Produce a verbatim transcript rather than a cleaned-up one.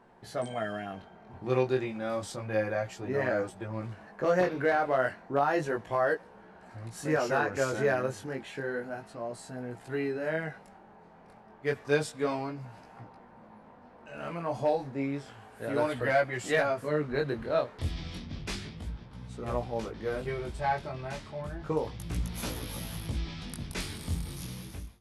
somewhere around. Little did he know someday I'd actually yeah. know what I was doing. Go ahead and grab our riser part. Let's see how sure that goes. Centered. Yeah, let's make sure that's all centered. Three there. Get this going. And I'm going to hold these. If yeah, you want to grab your stuff. Yeah, we're good to go. So that'll hold it good. Give it a tack on that corner. Cool.